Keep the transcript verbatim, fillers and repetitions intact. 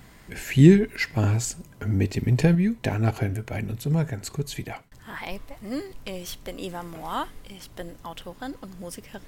Viel Spaß mit dem Interview. Danach hören wir beiden uns immer ganz kurz wieder. Hi Ben, ich bin Eva Mohr. Ich bin Autorin und Musikerin